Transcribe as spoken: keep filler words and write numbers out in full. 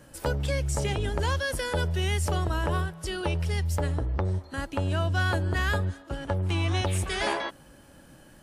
For kicks, yeah, your lover's an abyss for my heart to eclipse now. Might be over now, but I feel it still.